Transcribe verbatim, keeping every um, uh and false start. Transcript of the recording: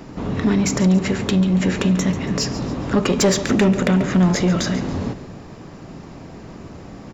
Mine is turning fifteen in fifteen seconds. Okay, just don't put down the phone, I'll see you outside.